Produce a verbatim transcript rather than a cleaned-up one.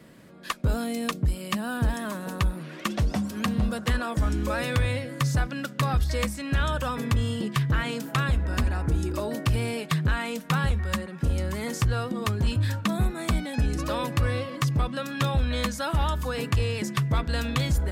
Will you be around? Mm, but then I'll run my race, having the cops chasing out on me. I ain't fine, but I'll be okay. I ain't fine, but I'm healing slowly. All my enemies don't grace. Problem known is a halfway case. Problem is that